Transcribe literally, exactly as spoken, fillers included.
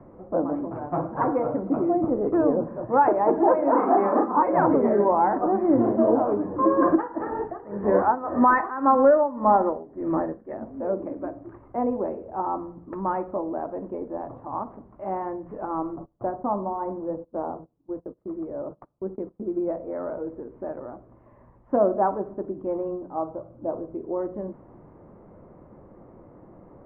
I get confused too. Right, I pointed at you. I know who you are. I'm, my, I'm a little muddled, you might have guessed. Okay, but anyway, um, Michael Levin gave that talk, and um, that's online with uh, Wikipedia, Wikipedia arrows, et cetera. So that was the beginning of the, that was the origins